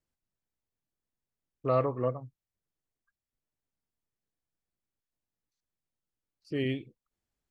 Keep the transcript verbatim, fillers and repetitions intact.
Claro, claro. Sí,